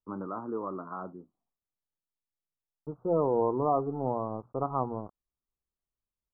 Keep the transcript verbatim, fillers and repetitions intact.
من الاهلي ولا عادي؟ بس والله العظيم هو الصراحة